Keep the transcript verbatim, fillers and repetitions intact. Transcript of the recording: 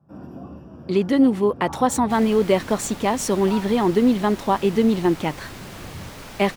Les deux nouveaux A trois cent vingt Neo d'Air Corsica seront livrés en deux mille vingt-trois et deux mille vingt-quatre. Air